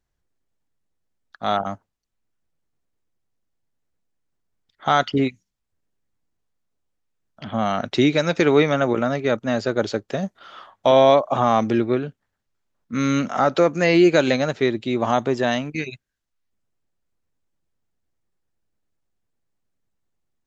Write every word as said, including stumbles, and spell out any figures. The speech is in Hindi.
हाँ हाँ ठीक। हाँ ठीक है ना, फिर वही मैंने बोला ना कि अपने ऐसा कर सकते हैं। और हाँ बिल्कुल। हम्म, आ तो अपने यही कर लेंगे ना फिर कि वहां पे जाएंगे।